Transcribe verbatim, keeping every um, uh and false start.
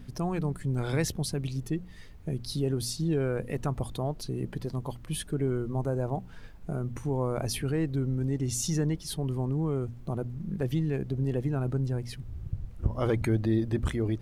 Et donc une responsabilité euh, qui elle aussi euh, est importante et peut-être encore plus que le mandat d'avant euh, pour euh, assurer de mener les six années qui sont devant nous euh, dans la, la ville, de mener la ville dans la bonne direction. Alors avec euh, des, des priorités